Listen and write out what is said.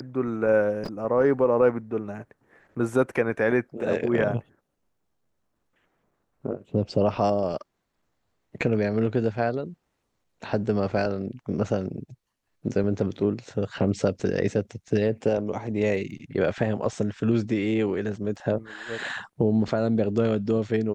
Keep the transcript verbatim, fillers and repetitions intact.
يدوا ال- القرايب والقرايب يدوا لنا يعني، بالذات كانت عيلة ابويا يعني. ايوه. احنا بصراحة كانوا بيعملوا كده فعلا، لحد ما فعلا مثلا زي ما انت بتقول في خمسة ابتدائي ستة ابتدائي انت الواحد ي- يبقى فاهم اصلا الفلوس دي ايه وايه لازمتها، بالظبط. وهم فعلا بياخدوها يودوها فين